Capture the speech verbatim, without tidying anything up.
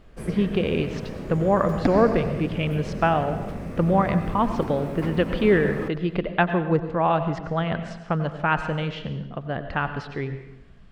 As he gazed, the more absorbing became the spell, the more impossible did it appear that he could ever withdraw his glance from the fascination of that tapestry.